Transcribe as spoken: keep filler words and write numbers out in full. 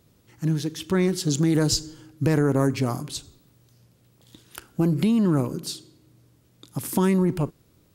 and whose experience has made us better at our jobs. When Dean Rhodes, a fine Republican,